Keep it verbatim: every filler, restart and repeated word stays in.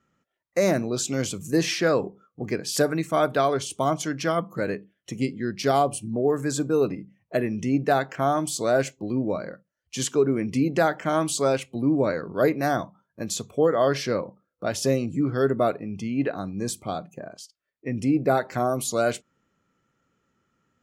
And listeners of this show will get a seventy-five dollars sponsored job credit to get your jobs more visibility at Indeed.com slash Blue Wire. Just go to Indeed.com slash Blue Wire right now and support our show by saying you heard about Indeed on this podcast. Indeed.com slash